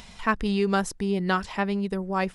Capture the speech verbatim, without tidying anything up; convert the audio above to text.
Happy you must be in not having either wife